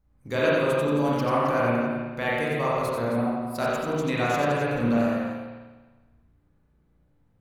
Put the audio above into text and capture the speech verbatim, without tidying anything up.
ਗਲਤ ਵਸਤੂ ਪਹੁੰਚਾਉਣ ਕਾਰਨ ਪੈਕੇਜ ਵਾਪਸ ਕਰਨਾ ਸੱਚਮੁੱਚ ਨਿਰਾਸ਼ਾਜਨਕ ਹੁੰਦਾ ਹੈ।